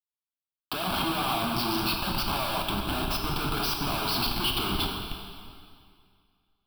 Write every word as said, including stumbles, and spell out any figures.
Dafür haben Sie sich extra auf dem Platz mit der besten Aussicht gestellt.